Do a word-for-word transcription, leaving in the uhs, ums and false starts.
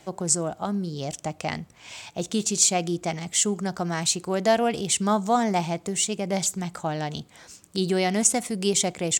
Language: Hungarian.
okozol a miérteken. Egy kicsit segítenek, súgnak a másik oldalról, és ma van lehetőséged ezt meghallani. Így olyan összefüggésekre és